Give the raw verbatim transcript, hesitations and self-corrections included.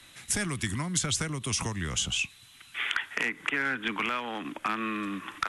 Θέλω τη γνώμη σας, θέλω το σχόλιο σας. Ε, κύριε Τζιγκουλάου, αν